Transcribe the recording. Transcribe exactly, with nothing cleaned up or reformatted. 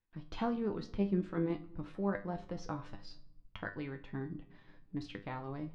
"I tell you it was taken from it before it left this office," tartly returned Mister Galloway.